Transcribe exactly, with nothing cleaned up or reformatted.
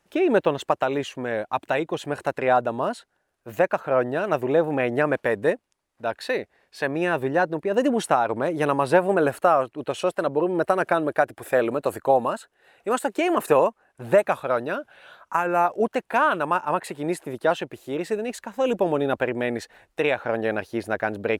και ή με το να σπαταλήσουμε από τα είκοσι μέχρι τα τριάντα μας, δέκα χρόνια να δουλεύουμε εννιά με πέντε, εντάξει, σε μια δουλειά την οποία δεν τη γουστάρουμε, για να μαζεύουμε λεφτά, ούτως ώστε να μπορούμε μετά να κάνουμε κάτι που θέλουμε, το δικό μας. Είμαστε ok με αυτό, δέκα χρόνια, αλλά ούτε καν, άμα, άμα ξεκινήσει τη δικιά σου επιχείρηση, δεν έχεις καθόλου υπομονή να περιμένεις τρία χρόνια για να αρχίσεις να κάνεις break